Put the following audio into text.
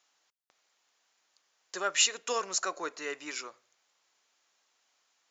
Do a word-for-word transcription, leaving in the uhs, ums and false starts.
ты вообще тормоз какой то я вижу